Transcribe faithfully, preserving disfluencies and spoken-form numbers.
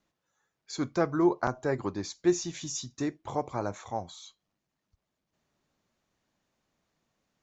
Ce tableau intègre des spécificités propres à la France.